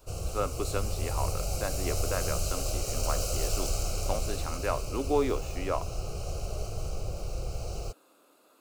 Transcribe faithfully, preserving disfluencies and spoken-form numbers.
虽然不升息好了，但是也不代表升息循环结束。同时强调，如果有需要，